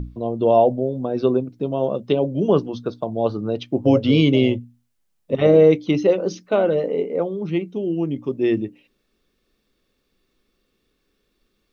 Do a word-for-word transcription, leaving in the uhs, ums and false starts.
o nome do álbum, mas eu lembro que tem, uma, tem algumas músicas famosas, né? Tipo Houdini. É que esse, é- esse cara é, é um jeito único dele.